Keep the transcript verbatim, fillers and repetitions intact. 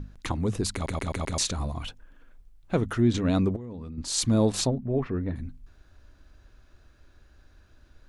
Come with us, go, go, go, go, go, Starlight. Have a cruise around the world and smell salt water again.